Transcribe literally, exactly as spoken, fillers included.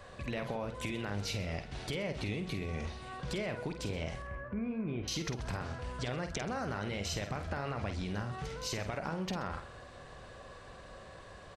แล้วก็จือนางแฉแก่เดือนเดือนแก่กูแก่นี่นี่สิทุกทางอย่างนั้นจะน่าหนาเนี่ยเสียบัตรตาหน้าไปยีนะเสียบัตรอังจ้า